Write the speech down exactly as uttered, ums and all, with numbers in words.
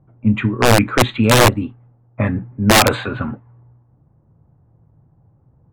into early Christianity and Gnosticism.